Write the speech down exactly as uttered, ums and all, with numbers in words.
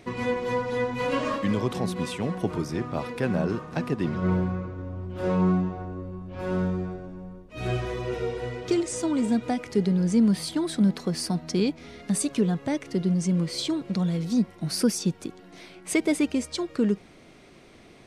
Une retransmission proposée par Canal Académie. Quels sont les impacts de nos émotions sur notre santé, ainsi que l'impact de nos émotions dans la vie en société ? C'est à ces questions que le